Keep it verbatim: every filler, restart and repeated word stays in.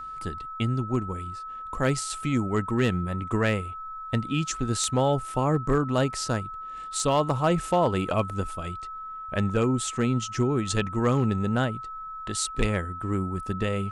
In the woodways, Christ's few were grim and grey, and each with a small, far bird-like sight saw the high folly of the fight, and though strange joys had grown in the night, despair grew with the day.